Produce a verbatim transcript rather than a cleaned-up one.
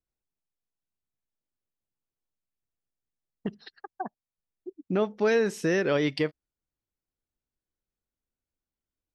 No puede ser. Oye, qué